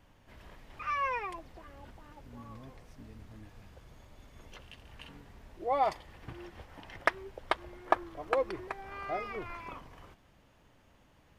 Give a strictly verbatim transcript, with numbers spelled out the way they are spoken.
Wah, Pak Bobi, thank you.